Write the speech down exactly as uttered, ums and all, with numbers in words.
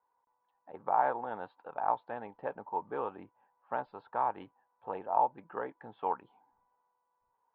A violinist of outstanding technical ability, Francescatti played all the great concerti.